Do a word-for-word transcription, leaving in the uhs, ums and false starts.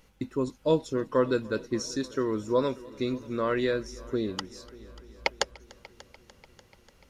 It was also recorded that his sister was one of King Narya's queens.